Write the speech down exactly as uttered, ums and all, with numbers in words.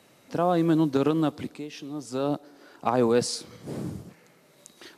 трябва именно да рънна апликейшъна за iOS.